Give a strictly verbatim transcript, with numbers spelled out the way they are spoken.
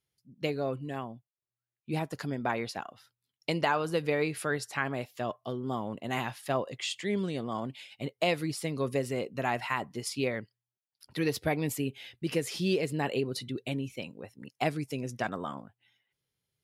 they go, no, you have to come in by yourself. And that was the very first time I felt alone. And I have felt extremely alone in every single visit that I've had this year through this pregnancy, because he is not able to do anything with me. Everything is done alone.